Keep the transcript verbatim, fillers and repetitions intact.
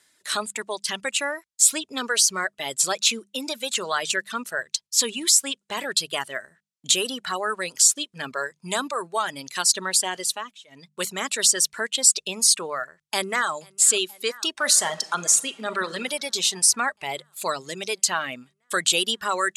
Comfortable temperature? Sleep Number smart beds let you individualize your comfort, so you sleep better together. J D Power ranks Sleep Number number one in customer satisfaction with mattresses purchased in-store. And now, and now save fifty percent on the Sleep Number limited edition smart bed for a limited time. For J D Power